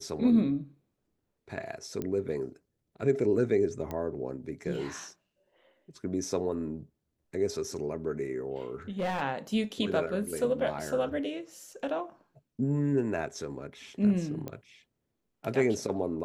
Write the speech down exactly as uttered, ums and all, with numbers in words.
someone Hmm. passed. So living, I think the living is the hard one Yeah. because it's gonna be someone, I guess, a celebrity or Yeah. Do you somebody keep that up I with really celebra admire. celebrities at all? Mm, not so much, not so Mm. much. I'm thinking Gotcha. someone